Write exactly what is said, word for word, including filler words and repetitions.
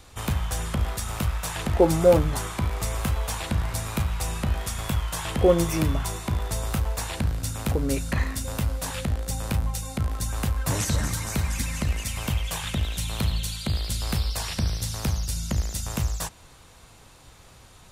komona kondima komeka